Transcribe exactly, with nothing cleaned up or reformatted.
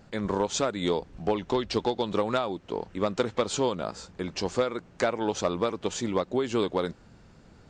En Rosario, volcó y chocó contra un auto. Iban tres personas. El chofer Carlos Alberto Silva Cuello, de cuarenta